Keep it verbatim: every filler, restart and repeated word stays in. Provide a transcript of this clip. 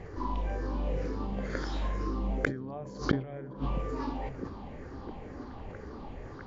пила спираль.